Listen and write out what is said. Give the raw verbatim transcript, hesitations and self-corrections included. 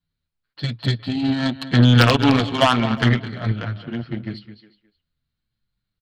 ت ت ت العضو المسؤول عن إنتاج ال الأنسولين في الجسم.